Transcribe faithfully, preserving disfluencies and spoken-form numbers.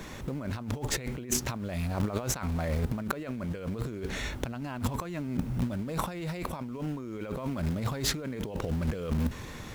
ก็เหมือนทำพวกเช็คลิสต์ทำอะไรครับแล้วก็สั่งไปมันก็ยังเหมือนเดิมก็คือพนักงานเขาก็ยังเหมือนไม่ค่อยให้ความร่วมมือแล้วก็เหมือนไม่ค่อยเชื่อในตัวผมเหมือนเดิม